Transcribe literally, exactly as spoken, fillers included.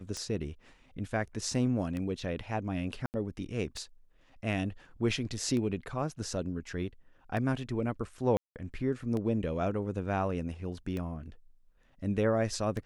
of the city, in fact the same one in which I had had my encounter with the apes, and, wishing to see what had caused the sudden retreat, I mounted to an upper floor and peered from the window out over the valley and the hills beyond. And there I saw the